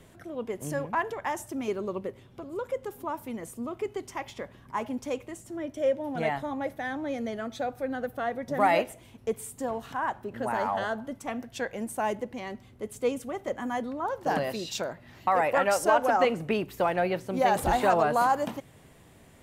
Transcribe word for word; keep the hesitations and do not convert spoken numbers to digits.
A little bit, so mm-hmm. underestimate a little bit, but look at the fluffiness, look at the texture. I can take this to my table, and when yeah. I call my family and they don't show up for another five or ten right. minutes, it's still hot because wow. I have the temperature inside the pan that stays with it, and I love that Delish. feature. All right, I know so lots well. of things beep, so I know you have some yes, things to I show us. Yes, I have a lot of things.